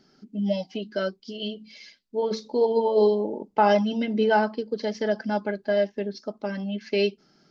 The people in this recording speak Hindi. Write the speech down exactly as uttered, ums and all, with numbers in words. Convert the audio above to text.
मोफी का, कि वो उसको पानी में भिगा के कुछ ऐसे रखना पड़ता है, फिर उसका पानी फेंक